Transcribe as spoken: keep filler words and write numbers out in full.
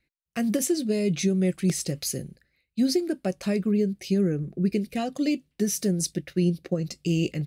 And this is where geometry steps in. Using the Pythagorean theorem, we can calculate distance between point A and